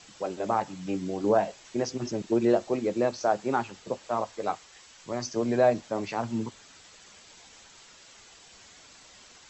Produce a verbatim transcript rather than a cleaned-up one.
ولا بعد الجيم والوقت. في ناس مثلا تقول لي لا كل قبلها بساعتين عشان تروح تعرف تلعب، وناس تقول لي لا انت مش عارف